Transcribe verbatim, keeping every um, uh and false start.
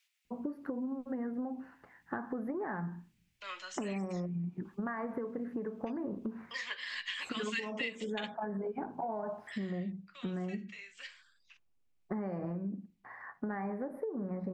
costumo mesmo a cozinhar. Não, tá certo. É, mas eu prefiro comer. Com Se eu certeza. Não precisar fazer, ótimo, Com né? certeza. É, mas assim, a